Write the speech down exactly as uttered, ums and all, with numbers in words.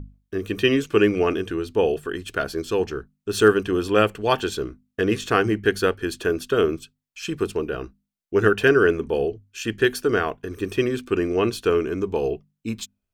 and continues putting one into his bowl for each passing soldier. The servant to his left watches him, and each time he picks up his ten stones, she puts one down. When her ten are in the bowl, she picks them out and continues putting one stone in the bowl each